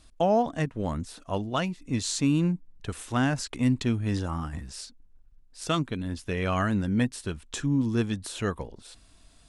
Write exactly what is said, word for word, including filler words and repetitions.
All at once a light is seen to flask into his eyes, sunken as they are in the midst of two livid circles.